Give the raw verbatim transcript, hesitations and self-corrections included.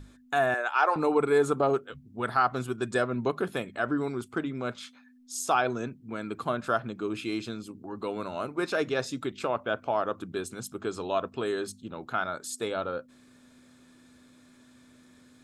And I don't know what it is about what happens with the Devin Booker thing. Everyone was pretty much silent when the contract negotiations were going on, which I guess you could chalk that part up to business because a lot of players, you know, kind of stay out of